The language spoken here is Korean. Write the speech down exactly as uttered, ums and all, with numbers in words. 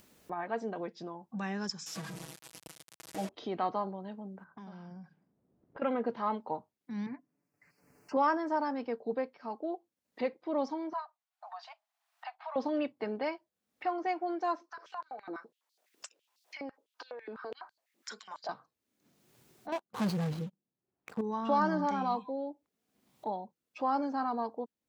맑아진다고 했지 너. 맑아졌어. 오케이 나도 한번 해본다. 어. 그러면 그 다음 거. 응? 좋아하는 사람에게 고백하고 백 퍼센트 성사 뭐지? 백 퍼센트 성립된데 평생 혼자 짝사랑하나. 둘 하나. 잠깐만. 자. 어? 다시 다시. 좋아하는 좋아하는 사람하고 어 좋아하는 사람하고